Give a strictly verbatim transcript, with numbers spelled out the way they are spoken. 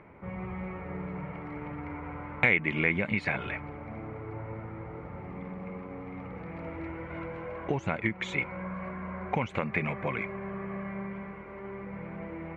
Äidille ja isälle. Osa yksi. Konstantinopoli.